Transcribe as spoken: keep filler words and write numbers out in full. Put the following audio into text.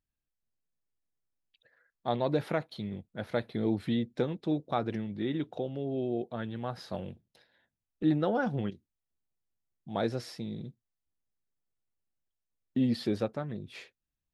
A Noda é fraquinho, é fraquinho. Eu vi tanto o quadrinho dele como a animação. Ele não é ruim, mas assim, isso, exatamente.